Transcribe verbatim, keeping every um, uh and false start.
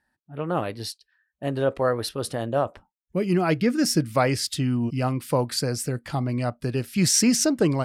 I don't know. I just ended up where I was supposed to end up. Well, you know, I give this advice to young folks as they're coming up, that if you see something like